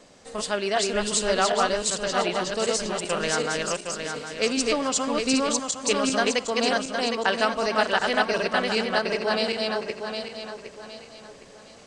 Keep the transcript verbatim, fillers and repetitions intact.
responsabilidad sobre el uso del agua de nuestros agricultores y nuestros regadíos. He visto unos cultivos que nos dan de comer al campo de Cartagena, pero que también dan de comer